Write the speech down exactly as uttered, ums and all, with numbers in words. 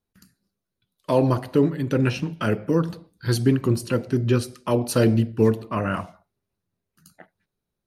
Al Maktoum International Airport has been constructed just outside the port area.